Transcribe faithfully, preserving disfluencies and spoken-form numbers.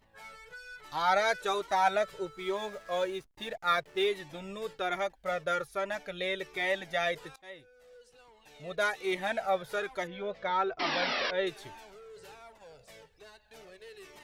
आरा चौतालक उपयोग अस्थिर आ तेज दुनू तरहक प्रदर्शनक लेल कयल जाइत छै, मुदा एहन अवसर कहिओ काल अबैत अछि।